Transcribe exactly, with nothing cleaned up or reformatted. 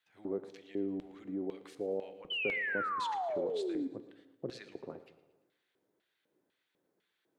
Who works for you? Who do you work for? What's the what's the structure? What's the what what does it look like?